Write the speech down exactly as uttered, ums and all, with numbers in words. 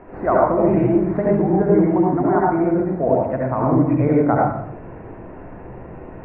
Então, gente, sem dúvida nenhuma, não é apenas esporte, é saúde, é educação.